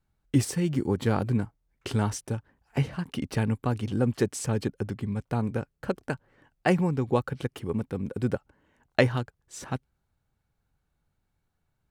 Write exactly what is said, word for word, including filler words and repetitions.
ꯏꯁꯩꯒꯤ ꯑꯣꯖꯥ ꯑꯗꯨꯅ ꯀ꯭ꯂꯥꯁꯇ ꯑꯩꯍꯥꯛꯀꯤ ꯏꯆꯥꯅꯨꯄꯥꯒꯤ ꯂꯝꯆꯠ-ꯁꯥꯖꯠ ꯑꯗꯨꯒꯤ ꯃꯇꯥꯡꯗ ꯈꯛꯇ ꯑꯩꯉꯣꯟꯗ ꯋꯥꯀꯠꯂꯛꯈꯤꯕ ꯃꯇꯝ ꯑꯗꯨꯗ ꯑꯩꯍꯥꯛ ꯁꯥ